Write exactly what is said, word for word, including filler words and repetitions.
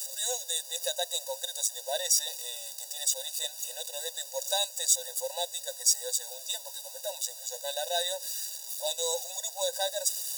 De, de este ataque en concreto, si le parece, eh, que tiene su origen en otro delito importante sobre informática que se dio hace algún tiempo, que comentamos incluso acá en la radio, cuando un grupo de hackers